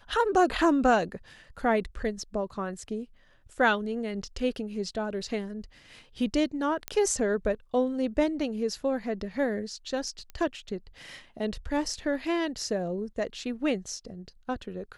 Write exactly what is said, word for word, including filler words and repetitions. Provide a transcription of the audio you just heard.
"Humbug, humbug!" cried Prince Bolkónski, frowning and taking his daughter's hand. He did not kiss her, but only bending his forehead to hers, just touched it and pressed her hand so that she winced and uttered a